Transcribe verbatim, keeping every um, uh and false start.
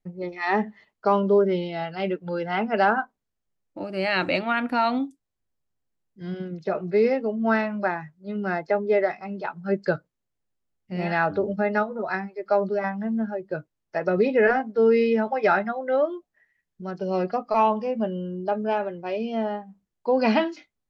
Vậy hả? Con tôi thì à, nay được mười tháng rồi đó. Ôi thế à, bé ngoan không? Ừ, trộm vía cũng ngoan bà, nhưng mà trong giai đoạn ăn dặm hơi cực. Thế Ngày à? nào tôi cũng phải nấu đồ ăn cho con tôi ăn á, nó hơi cực. Tại bà biết rồi đó, tôi không có giỏi nấu nướng, mà từ hồi có con cái mình đâm ra mình phải à, cố gắng.